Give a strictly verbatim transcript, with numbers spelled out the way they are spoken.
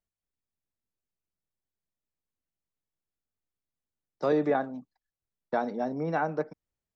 طيب يعني يعني يعني مين عندك